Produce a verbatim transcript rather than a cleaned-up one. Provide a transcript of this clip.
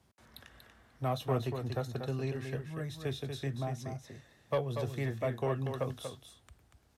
Nosworthy contested the leadership race to succeed Massey, but was defeated by Gordon Coates.